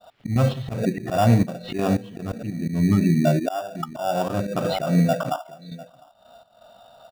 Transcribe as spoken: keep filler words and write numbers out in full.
no se certificaran inversions que no tinguin un mínim d'enllaç a la resta de la xarxa.